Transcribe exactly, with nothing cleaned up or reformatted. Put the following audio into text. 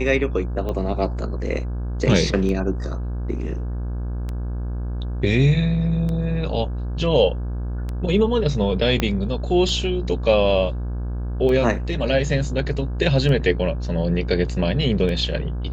海外旅行行ったことなかったので、じゃあはい。一緒にやるかっていう。ええあ、じゃあ、もう今までそのダイビングの講習とかをやはい。って、まあ、ライセンスだけ取って、初めてこの、そのにかげつまえにインドネシアに行っ